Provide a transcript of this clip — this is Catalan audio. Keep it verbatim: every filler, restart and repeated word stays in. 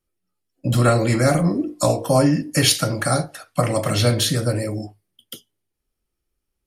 Durant l'hivern el coll és tancat per la presència de neu.